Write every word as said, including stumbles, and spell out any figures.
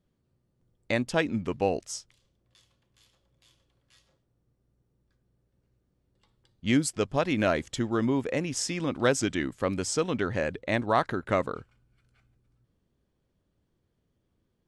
and tighten the bolts. Use the putty knife to remove any sealant residue from the cylinder head and rocker cover.